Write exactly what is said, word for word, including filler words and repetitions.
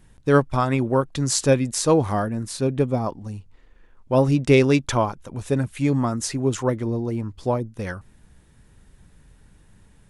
Thereupon he worked and studied so hard and so devoutly, while he daily taught, that within a few months he was regularly employed there.